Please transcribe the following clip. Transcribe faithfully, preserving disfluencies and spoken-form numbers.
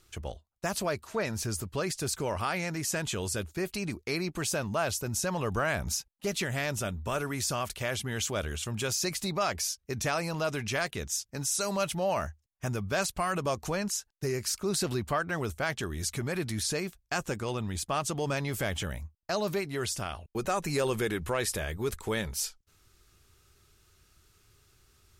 That's why Quince is the place to score high-end essentials at fifty to eighty percent less than similar brands. Get your hands on buttery soft cashmere sweaters from just sixty bucks, Italian leather jackets, and so much more. And the best part about Quince, they exclusively partner with factories committed to safe, ethical, and responsible manufacturing. Elevate your style without the elevated price tag with Quince.